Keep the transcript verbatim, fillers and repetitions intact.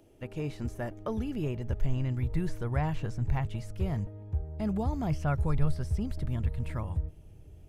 medications that alleviated the pain and reduced the rashes and patchy skin. And while my sarcoidosis seems to be under control,